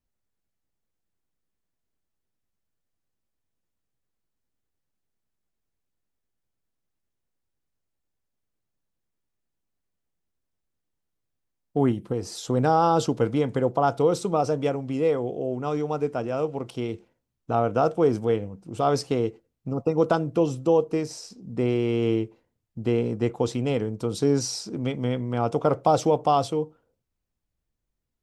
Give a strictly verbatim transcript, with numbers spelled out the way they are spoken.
Uy, pues suena súper bien, pero para todo esto me vas a enviar un video o un audio más detallado porque la verdad, pues bueno, tú sabes que no tengo tantos dotes de, de, de cocinero, entonces me, me, me va a tocar paso a paso.